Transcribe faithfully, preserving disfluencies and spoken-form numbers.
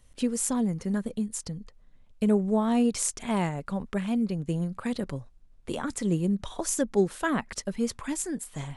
She was silent another instant, in a wide stare comprehending the incredible, the utterly impossible fact of his presence there.